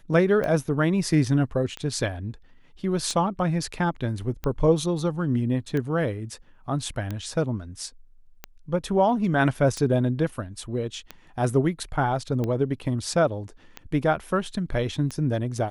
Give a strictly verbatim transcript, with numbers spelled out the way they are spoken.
Later, as the rainy season approached its end, he was sought by his captains with proposals of remunerative raids on Spanish settlements. But to all he manifested an indifference which, as the weeks passed and the weather became settled, begot first impatience and then exasperation.